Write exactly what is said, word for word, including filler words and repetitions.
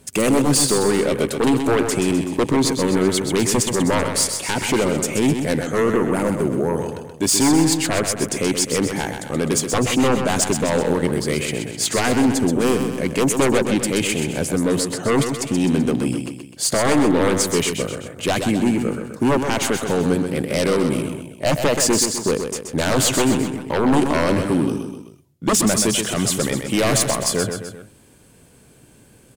Scandalous story of the twenty fourteen Clippers owner's racist remarks captured on tape and heard around the world. The series charts the tape's impact on a dysfunctional basketball organization striving to win against their reputation as the most cursed team in the league. Starring Lawrence Fishburne, Jackie Weaver, Cleopatra Coleman, and Ed O'Neill. F X's Clipped, now streaming only on Hulu. This message comes from N P R sponsor